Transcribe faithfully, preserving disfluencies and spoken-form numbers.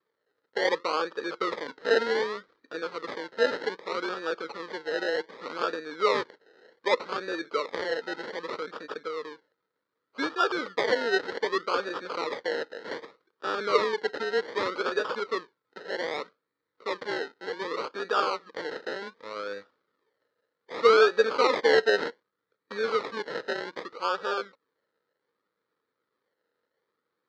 thought about that it's based on partying, and it had the same focus on partying, like in terms of whether it's a night in New York, what Kanye is got all, they just have the same sensibility. This type of body was discovered by his massage therapist. I know he was a previous friend, but I guess he was a, uh, something, maybe a speed dial on his phone. Right. But the massage therapist uses people to call him.